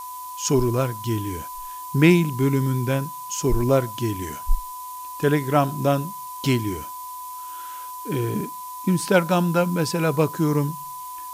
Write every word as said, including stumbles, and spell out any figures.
sorular geliyor. Mail bölümünden sorular geliyor. Telegram'dan geliyor. Ee, Instagram'da mesela bakıyorum,